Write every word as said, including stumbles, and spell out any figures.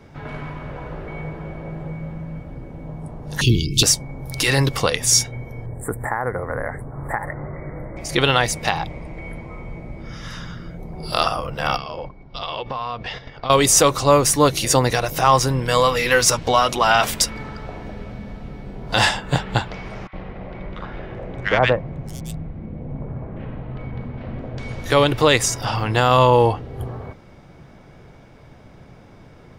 Just get into place. Just pat it over there. Pat it. Let's give it a nice pat. Oh no. Oh, Bob. Oh, he's so close. Look, he's only got a thousand milliliters of blood left. Grab it. Go into place. Oh no.